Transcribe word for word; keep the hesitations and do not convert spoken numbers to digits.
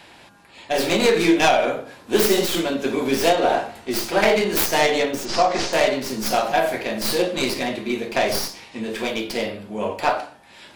As many of you know, this instrument, the vuvuzela, is played in the stadiums, the soccer stadiums in South Africa, and certainly is going to be the case in the twenty ten World Cup.